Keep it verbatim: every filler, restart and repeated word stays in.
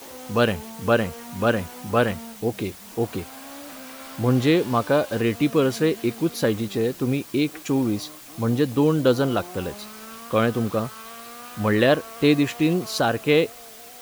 बरें बरें बरें बरें ओके ओके. म्हणजे म्हाका रेटीपरसय एकूच सायजीचे तुमी एक चोवीस, म्हणजे दोन डझन लागतलेच, कळ्ळें तुमकां? म्हणल्यार ते दिश्टीन सारके